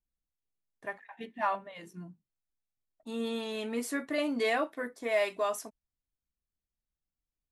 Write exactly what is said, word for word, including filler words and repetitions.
Pra capital mesmo. E me surpreendeu porque é igual São